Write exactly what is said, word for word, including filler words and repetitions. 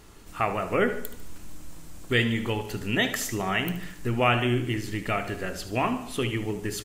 However, when you go to the next line, the value is regarded as one, so you will display